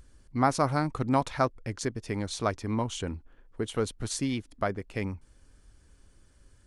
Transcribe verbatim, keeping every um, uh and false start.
Mazarin could not help exhibiting a slight emotion, which was perceived by the king.